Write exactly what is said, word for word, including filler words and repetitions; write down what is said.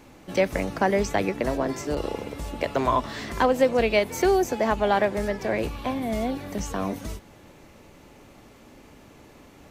different colors that you're gonna want to get them all. I was able to get two, so they have a lot of inventory. And the sound